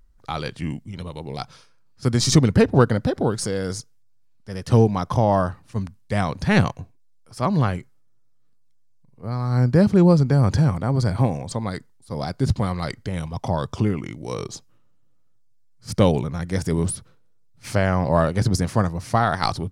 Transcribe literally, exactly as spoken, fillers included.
I'll let you, you know, blah, blah, blah, blah. So then she showed me the paperwork, and the paperwork says that they towed my car from downtown. So I'm like, well, I definitely wasn't downtown. I was at home. So I'm like, so at this point, I'm like, damn, my car clearly was stolen. I guess it was found, or I guess it was in front of a firehouse with